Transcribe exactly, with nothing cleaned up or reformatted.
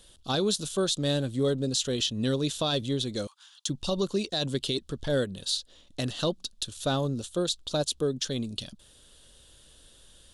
I was the first man of your administration nearly five years ago to publicly advocate preparedness and helped to found the first Plattsburgh training camp.